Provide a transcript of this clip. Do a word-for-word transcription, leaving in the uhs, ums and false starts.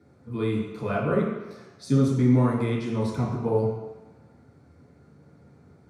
collaborate. Students will be more engaged and most comfortable